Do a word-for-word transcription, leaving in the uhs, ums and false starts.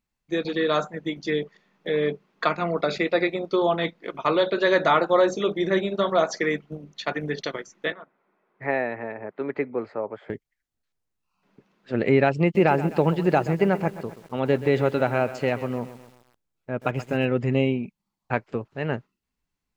যে রাজনৈতিক যে এ, কাঠামোটা সেটাকে কিন্তু অনেক ভালো একটা জায়গায় দাঁড় করাইছিল বিধায় কিন্তু আমরা আজকের এই স্বাধীন দেশটা পাইছি, তাই না? হ্যাঁ হ্যাঁ হ্যাঁ, তুমি ঠিক বলছো অবশ্যই। আসলে এই রাজনীতি রাজনীতি তখন যদি রাজনীতি না থাকতো, আমাদের দেশ হয়তো দেখা যাচ্ছে এখনো আহ, পাকিস্তানের অধীনেই থাকতো, তাই না?